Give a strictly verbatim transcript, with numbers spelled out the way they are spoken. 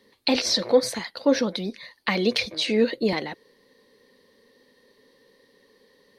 Elle se consacre aujourd'hui à l'écriture et à la